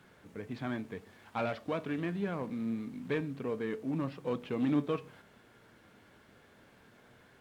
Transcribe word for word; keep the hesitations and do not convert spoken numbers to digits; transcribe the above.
Precisamente a las cuatro y media, dentro de unos ocho minutos,